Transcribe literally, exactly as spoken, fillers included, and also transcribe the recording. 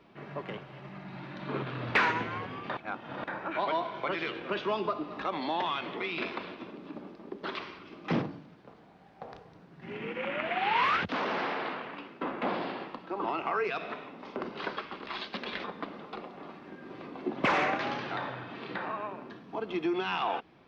Okay. Yeah. Uh-oh. What, what'd you do? Press wrong button. Come on, please. Come on, hurry up. What did you do now?